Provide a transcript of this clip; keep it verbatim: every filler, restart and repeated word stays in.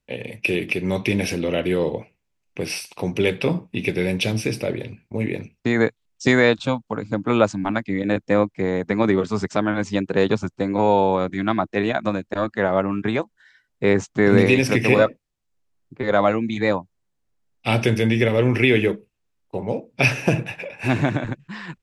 eh, que, que no tienes el horario pues completo y que te den chance, está bien, muy bien. Sí, de, sí, de hecho, por ejemplo, la semana que viene tengo que, tengo diversos exámenes y entre ellos tengo de una materia donde tengo que grabar un reel, este ¿Dónde de, tienes creo que que voy a qué? que grabar un video. Ah, te entendí grabar un río yo. ¿Cómo?